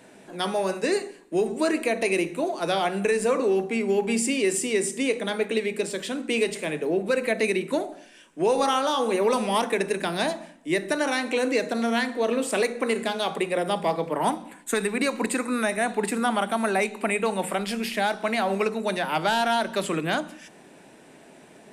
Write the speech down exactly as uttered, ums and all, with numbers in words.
நம்ம வந்து ஒவ்வொரு கேட்டகரிக்கும் அதாவது unreserved OP OBC SC ST economically weaker section pH candidate ஒவ்வொரு கேட்டகரிக்கும் ஓவராலாக அவங்க எவ்வளோ மார்க் எடுத்திருக்காங்க, எத்தனை ரேங்க்லேருந்து எத்தனை ரேங்க் வரலும் செலக்ட் பண்ணியிருக்காங்க அப்படிங்கிறதான் பார்க்க போகிறோம். ஸோ இந்த வீடியோ பிடிச்சிருக்குன்னு நினைக்கிறேன். பிடிச்சிருந்தா மறக்காமல் லைக் பண்ணிவிட்டு உங்கள் ஃப்ரெண்ட்ஸுக்கு ஷேர் பண்ணி அவங்களுக்கும் கொஞ்சம் அவேராக இருக்க சொல்லுங்கள்.